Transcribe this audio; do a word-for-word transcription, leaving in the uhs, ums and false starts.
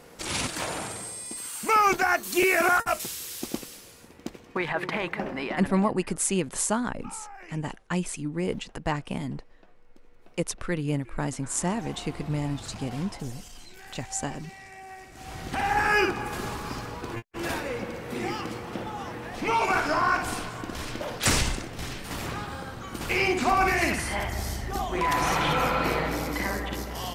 Move that gear up! We have taken the enemy. And from what we could see of the sides, and that icy ridge at the back end, it's a pretty enterprising savage who could manage to get into it, Jeff said. Help! Move it, lads! Incoming! Success. We are secure.